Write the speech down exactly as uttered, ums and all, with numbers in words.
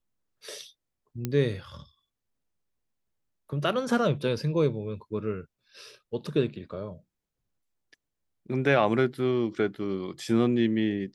근데 하, 그럼 다른 사람 입장에서 생각해 보면 그거를 어떻게 느낄까요? 근데 아무래도 그래도 진호님이